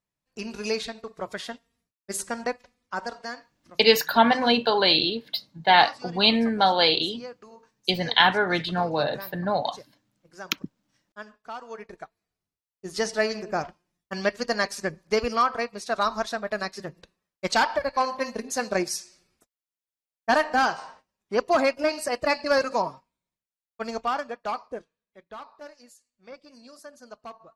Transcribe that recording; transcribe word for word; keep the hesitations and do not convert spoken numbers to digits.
in relation to profession, misconduct other than profession. It is commonly believed that Winmalee is an Aboriginal word for north. Example. And car oditirka is just driving the car and met with an accident. They will not write Mister Ram Harsha met an accident. A chartered accountant drinks and drives. Correct? Epo headlines attractive irukum. But neenga paarenga doctor. A doctor is making nuisance in the pub.